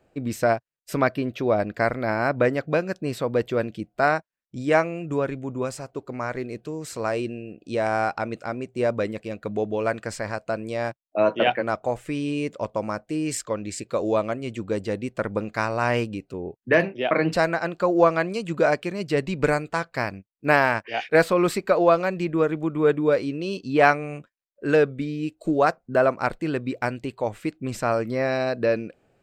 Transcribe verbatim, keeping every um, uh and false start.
bisa semakin cuan karena banyak banget nih sobat cuan kita yang dua ribu dua puluh satu kemarin itu selain ya amit-amit ya banyak yang kebobolan kesehatannya, uh, Ya, terkena COVID, otomatis kondisi keuangannya juga jadi terbengkalai gitu. Dan ya, perencanaan keuangannya juga akhirnya jadi berantakan. Nah, ya, resolusi keuangan di dua ribu dua puluh dua ini yang lebih kuat dalam arti lebih anti COVID misalnya dan